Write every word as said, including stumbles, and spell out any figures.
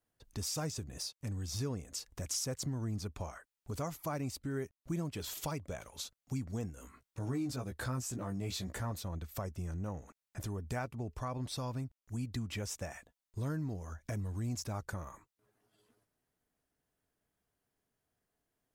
decisiveness, and resilience that sets Marines apart. With our fighting spirit, we don't just fight battles, we win them. Marines are the constant our nation counts on to fight the unknown. And through adaptable problem solving, we do just that. Learn more at marines dot com.